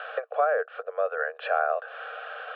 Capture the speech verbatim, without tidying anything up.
inquired for the mother and child.